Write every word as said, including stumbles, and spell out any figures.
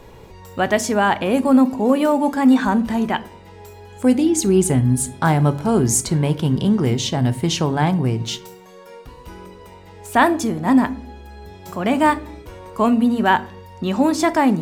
私は英語の公用語化に反対だ。For these reasons, I am opposed to making English an official language. さんじゅうなな、これがコンビニは日本社会に